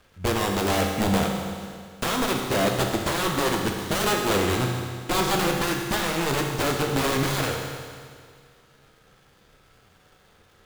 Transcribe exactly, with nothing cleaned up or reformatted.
been on the last few months. Prominent said that the Dow voted the Senate rating doesn't have a big thing and it doesn't really matter.